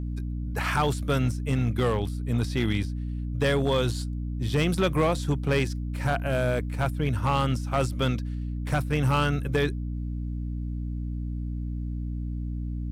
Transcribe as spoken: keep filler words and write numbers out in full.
house bands in Girls in the series. There was James LaGrosse, who plays Ka- uh, Catherine Hahn's husband. Catherine Hahn, there